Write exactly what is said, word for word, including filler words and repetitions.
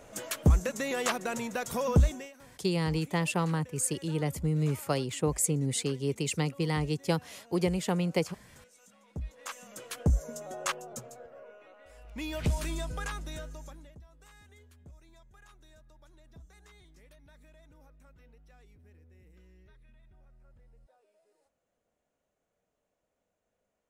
Kiállítása a Matisse életmű műfai sokszínűségét is megvilágítja, ugyanis a mintegy